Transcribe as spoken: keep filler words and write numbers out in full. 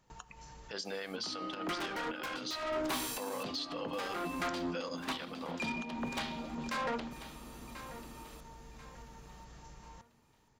His name is sometimes given as Baronstava vel Yamanoth.